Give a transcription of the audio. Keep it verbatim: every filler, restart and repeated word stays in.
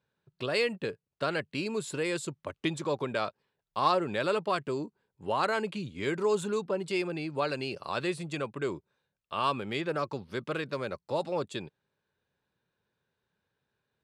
Client తన team శ్రేయస్సు పట్టించుకోకుండా, ఆరు నెలల పాటు వారానికి ఏడు రోజులూ పని చేయమని వాళ్ళని ఆదేశించినప్పుడు ఆమె మీద నాకు విపరీతమైన కోపం వచ్చింది.